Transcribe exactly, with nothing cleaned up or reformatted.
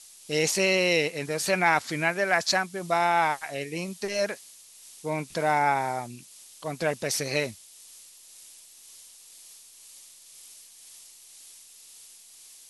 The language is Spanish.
Ese, entonces en la final de la Champions va el Inter contra, contra el P S G.